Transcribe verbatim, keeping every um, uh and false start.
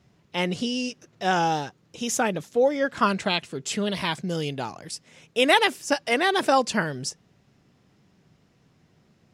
and he uh, he signed a four-year contract for two and a half million dollars. In N F L, in N F L terms,